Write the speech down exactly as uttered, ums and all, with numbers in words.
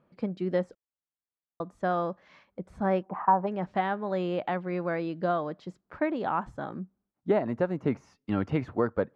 can do this. So it's like having a family everywhere you go, which is pretty awesome. Yeah, and it definitely takes, you know, it takes work, but